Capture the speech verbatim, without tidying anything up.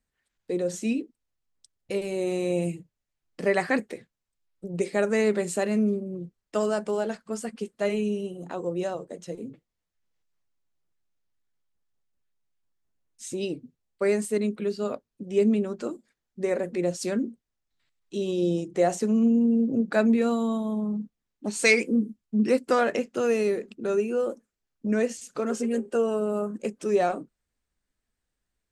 pero sí eh, relajarte, dejar de pensar en toda, todas las cosas que estáis agobiado, ¿cachai? Sí, pueden ser incluso diez minutos de respiración y te hace un, un cambio, no sé, esto, esto de, lo digo, no es conocimiento estudiado,